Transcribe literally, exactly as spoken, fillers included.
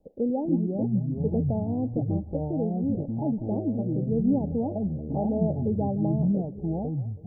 Eliane Guillaume, c'est doctorante en sociologie à l'U Q A M, donc bienvenue à toi. On a également